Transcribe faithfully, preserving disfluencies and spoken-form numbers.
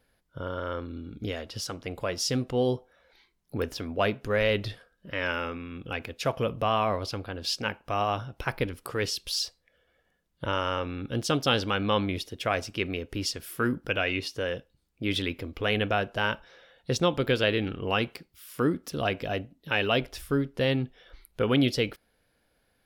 Um, yeah, just something quite simple with some white bread, um, like a chocolate bar or some kind of snack bar, a packet of crisps. Um, and sometimes my mum used to try to give me a piece of fruit, but I used to usually complain about that. It's not because I didn't like fruit, like I, I liked fruit then, but when you take